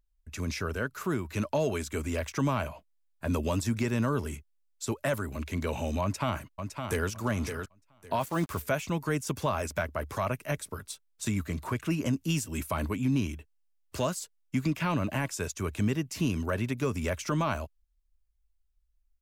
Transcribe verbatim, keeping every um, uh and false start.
to ensure their crew can always go the extra mile, and the ones who get in early so everyone can go home on time. On time. There's Grainger, offering professional-grade supplies backed by product experts so you can quickly and easily find what you need. Plus, you can count on access to a committed team ready to go the extra mile